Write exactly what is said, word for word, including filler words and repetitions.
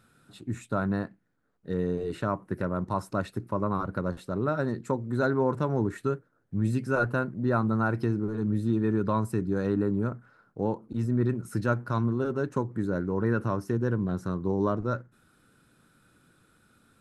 Üç tane e, şey yaptık, hemen paslaştık falan arkadaşlarla. Hani çok güzel bir ortam oluştu. Müzik zaten bir yandan herkes böyle müziği veriyor, dans ediyor, eğleniyor. O İzmir'in sıcakkanlılığı da çok güzeldi. Orayı da tavsiye ederim ben sana. Doğularda